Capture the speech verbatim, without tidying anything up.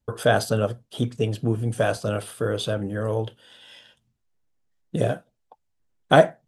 work fast enough, keep things moving fast enough for a seven-year-old. Yeah. I